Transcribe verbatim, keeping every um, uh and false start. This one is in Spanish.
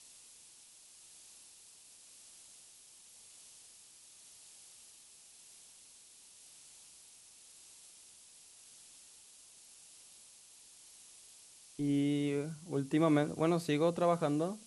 Y últimamente, bueno, sigo trabajando